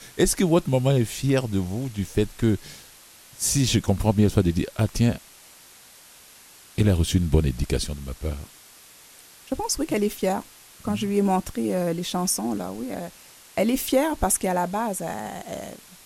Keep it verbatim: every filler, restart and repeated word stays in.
Est-ce que votre maman est fière de vous du fait que, si je comprends bien, soit de dire, ah tiens, elle a reçu une bonne éducation de ma part? Je pense oui qu'elle est fière. Quand je lui ai montré euh, les chansons, là, oui, euh, elle est fière parce qu'à la base, elle, elle,